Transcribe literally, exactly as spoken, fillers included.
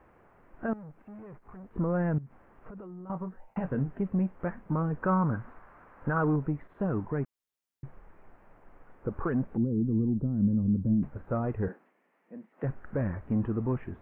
Oh dear Prince Moran, for the love of heaven give me back my garment, and I will be so grateful. The prince laid the little garment on the bank beside her, and stepped back into the bushes.